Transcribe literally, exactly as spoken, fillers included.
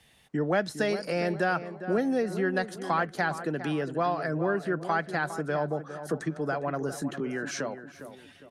your website, your website and, uh, and uh, when is your next podcast going to be as well? And where's your podcast available for people that want to listen to your show?